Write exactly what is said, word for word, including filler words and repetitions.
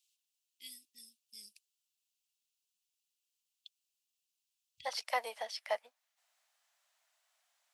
うんうんうん。確かに確かに。